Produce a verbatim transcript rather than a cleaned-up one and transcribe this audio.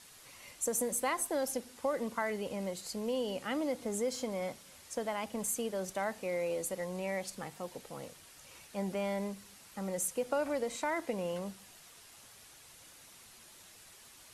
So since that's the most important part of the image to me, I'm going to position it so that I can see those dark areas that are nearest my focal point. And then I'm going to skip over the sharpening